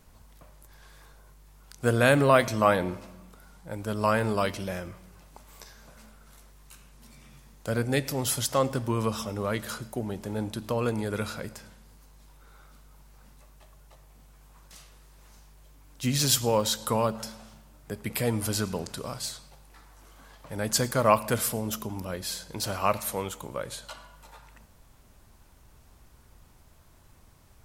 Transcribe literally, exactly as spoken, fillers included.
The lamb like lion and the lion like lamb. Dat het net ons verstand te bowe gaan, hoe hy gekom het, en in totale nederigheid. Jesus was God that became visible to us. En hy het sy karakter vir ons kom wys, en sy hart vir ons kom wys.